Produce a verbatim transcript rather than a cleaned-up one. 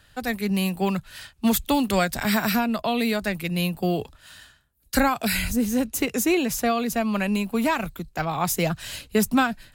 Jotenkin niin kuin, musta tuntuu, että hän oli jotenkin niin kuin, tra- siis, sille se oli semmoinen niin kuin järkyttävä asia. Ja sit mä